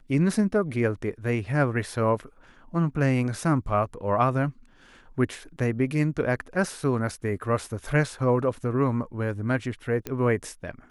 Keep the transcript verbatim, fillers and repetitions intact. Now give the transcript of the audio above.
innocent or guilty, they have resolved on playing some part or other, which they begin to act as soon as they cross the threshold of the room where the magistrate awaits them.